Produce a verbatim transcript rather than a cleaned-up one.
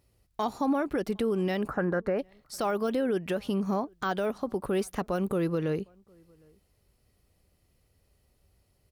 অসমৰ প্ৰতিটো উন্নয়ন খণ্ডতে স্বৰ্গদেউ ৰুদ্ৰসিংহ আদৰ্শ পুখুৰী স্থাপন কৰিবলৈ